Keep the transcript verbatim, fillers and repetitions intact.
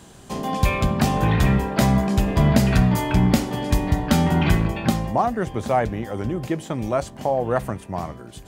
Monitors beside me are the new Gibson Les Paul reference monitors.